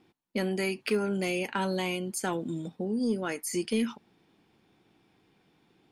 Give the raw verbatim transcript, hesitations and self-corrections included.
人哋叫你阿靚就唔好以為自己紅